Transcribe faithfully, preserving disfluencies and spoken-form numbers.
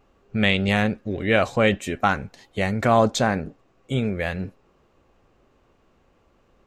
每年五月会举办盐高站应援。